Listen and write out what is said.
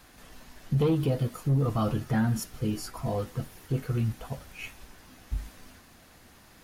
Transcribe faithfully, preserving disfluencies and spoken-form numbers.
They get a clue about a dance place called the Flickering Torch.